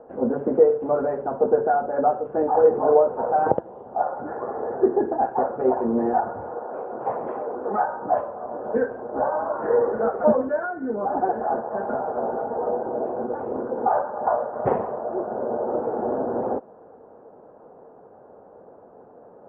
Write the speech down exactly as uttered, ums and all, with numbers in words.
Well, just in case the motivation, I'll put this out there about the same place as it was for Ty. Got facing man. Here. Oh, now you are.